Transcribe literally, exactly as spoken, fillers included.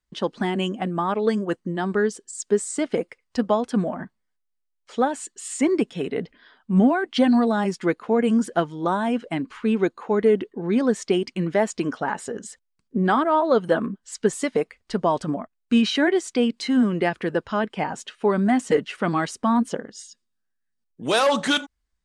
financial planning and modeling with numbers specific to Baltimore, plus syndicated more generalized recordings of live and pre-recorded real estate investing classes, not all of them specific to Baltimore. Be sure to stay tuned after the podcast for a message from our sponsors. Well, good